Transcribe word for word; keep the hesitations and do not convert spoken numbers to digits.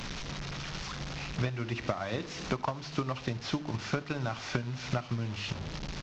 Wenn du dich beeilst, bekommst du noch den Zug um Viertel nach fünf nach München.